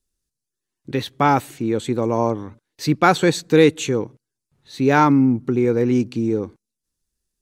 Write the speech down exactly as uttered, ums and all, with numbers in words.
Despacio, si dolor, si paso estrecho, si amplio deliquio.